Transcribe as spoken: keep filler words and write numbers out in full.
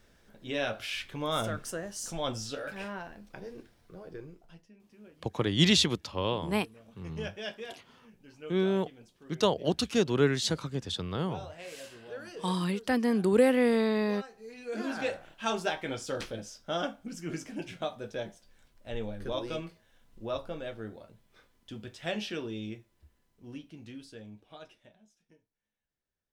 Yeah, psh, come on. Xerxes. Come on, Zerk. God. I didn't. No, I didn't. I didn't do it. 보컬의 이리 씨부터. 네. 음. yeah, yeah, yeah. 그, 일단 어떻게 노래를 시작하게 되셨나요? 아, 일단은 노래를. Who's get, how's that gonna surface? Huh? Who's who's gonna drop the text? Anyway, Could welcome, leak. welcome everyone to potentially leak-inducing podcast.